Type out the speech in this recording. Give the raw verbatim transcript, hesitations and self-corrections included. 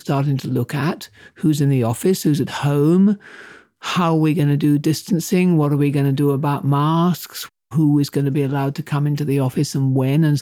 starting to look at who's in the office, who's at home, how are we going to do distancing, what are we going to do about masks, who is going to be allowed to come into the office and when, and